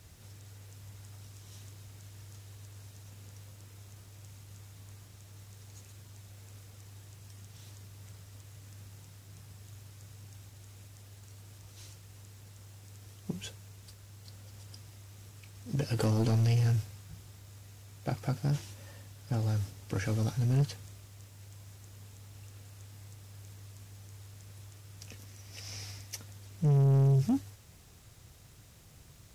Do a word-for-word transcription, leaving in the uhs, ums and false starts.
Oops. A bit of gold on the um, backpack there. I'll um, brush over that in a minute. Mm-hmm.